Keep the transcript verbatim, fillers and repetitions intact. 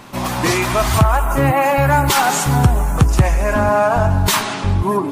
बेवफा तेरा मासूम चेहरा